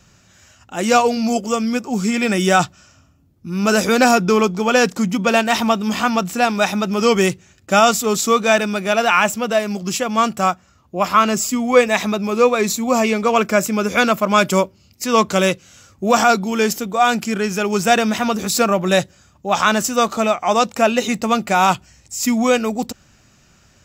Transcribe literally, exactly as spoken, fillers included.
ayaa u muuqda mid u hiilinaya madaxweynaha dowlad goboleedka Jubbaland Axmed Maxamed Islaam Axmed Madoobe kaas oo soo gaaray magaalada caasimadda ee Muqdisho maanta waxaana si weyn Axmed Madoobe ay isugu hayeen gobolkaasi madaxweyne Farmaajo sidoo kale waxa guuleystay go'aankii ra'iisul wasaare Maxamed Xuseen Roble waxaana sidoo kale codadka lix iyo toban ka ah si weyn ugu